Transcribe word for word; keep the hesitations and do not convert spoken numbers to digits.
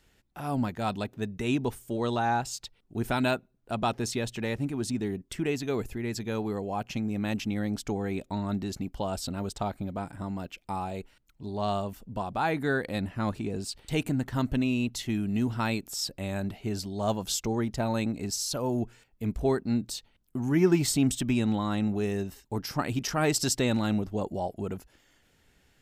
oh my God, like the day before last. We found out about this yesterday. I think it was either two days ago or three days ago. We were watching the Imagineering story on Disney Plus, and I was talking about how much I love Bob Iger and how he has taken the company to new heights, and his love of storytelling is so important. Really seems to be in line with, or try, he tries to stay in line with what Walt would have